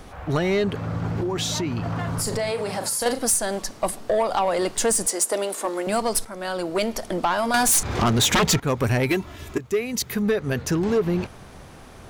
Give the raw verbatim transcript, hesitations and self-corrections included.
land or sea. Today we have thirty percent of all our electricity stemming from renewables, primarily wind and biomass. On the streets of Copenhagen, the Danes' commitment to living